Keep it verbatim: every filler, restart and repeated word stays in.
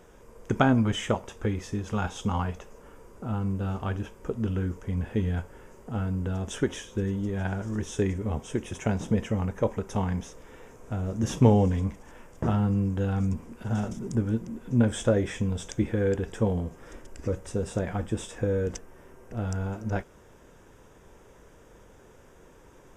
The band was shot to pieces last night, and uh, I just put the loop in here, and uh, I've switched the uh, receiver, well, switched the transmitter on a couple of times uh, this morning, and um, uh, there were no stations to be heard at all. But uh, say I just heard uh, that